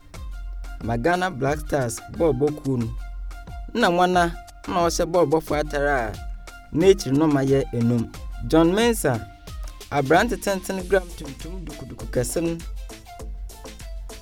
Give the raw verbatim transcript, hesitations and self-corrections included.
ma Ghana Black Stars bọọbọ kunu na nwana na ọsẹ bọọbọ fatara nature no maye enum John Mensah abrante ten gram tuntum dukuduku kesen